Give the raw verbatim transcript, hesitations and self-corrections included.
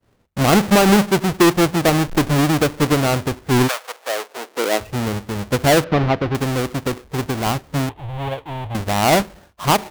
Manchmal müsste sich Beethoven damit begnügen, dass sogenannte Fehlerverzeichnisse erschienen sind. Das heißt, man hat also den Notentext so belassen, wie er eben war, hat